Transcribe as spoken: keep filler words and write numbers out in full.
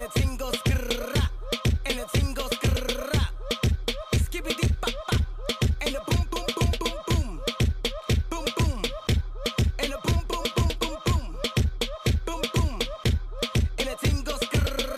And the ting goes grrrrah, and the ting goes grrrrah. Skibbity pop pop, and the boom boom boom boom boom, boom boom, and the boom boom boom boom boom, boom boom, and the ting goes grrrrah.